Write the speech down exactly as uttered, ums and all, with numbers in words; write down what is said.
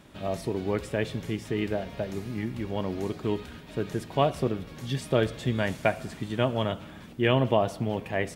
uh, sort of workstation P C that, that you, you, you want to water cool. So there's quite sort of just those two main factors, because you don't want to you don't want to buy a smaller case